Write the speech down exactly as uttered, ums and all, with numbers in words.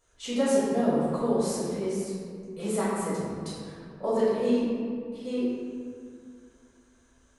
She doesn't know, of course, of his... his accident, or that he... he...